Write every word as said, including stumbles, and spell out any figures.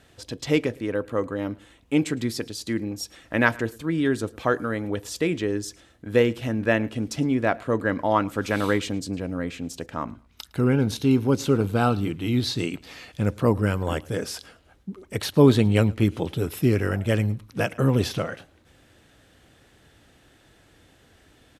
to take a theater program, introduce it to students, and after three years of partnering with Stages, they can then continue that program on for generations and generations to come. Corinne and Steve, what sort of value do you see in a program like this, exposing young people to theater and getting that early start?